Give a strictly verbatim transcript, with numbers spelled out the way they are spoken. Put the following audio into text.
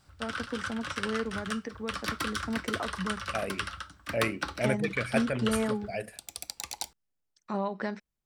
تقعد تاكل سمك صغير وبعدين تكبر فتاكل السمك الأكبر. أيوه، أيوه، أنا كان فاكر في حتى المواصفات كلاو. بتاعتها. اه وكان